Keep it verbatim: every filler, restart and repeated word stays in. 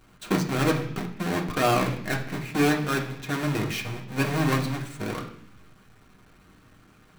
'Twas not a bit more proud after hearing our determination than he was before.